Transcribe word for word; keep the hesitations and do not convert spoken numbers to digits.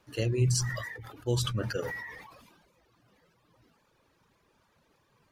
Caveats of the proposed method.